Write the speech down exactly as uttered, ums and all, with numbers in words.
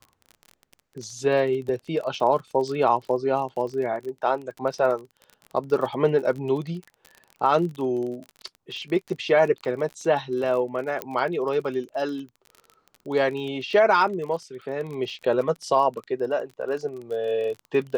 ازاي ده؟ في اشعار فظيعه فظيعه فظيعه. يعني انت عندك مثلا عبد الرحمن الابنودي، عنده ش- بيكتب شعر بكلمات سهله ومنا- ومعاني قريبه للقلب، ويعني شعر عامي مصري، فاهم؟ مش كلمات صعبه كده. لا، انت لازم آه، تبدا